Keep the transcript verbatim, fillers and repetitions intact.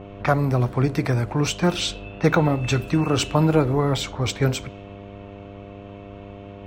El camp de la política de clústers té com a objectiu respondre a dues qüestions.